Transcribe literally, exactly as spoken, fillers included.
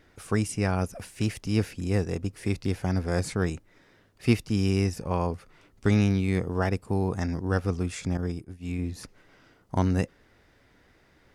three C R's fiftieth year, their big fiftieth anniversary. fifty years of bringing you radical and revolutionary views on the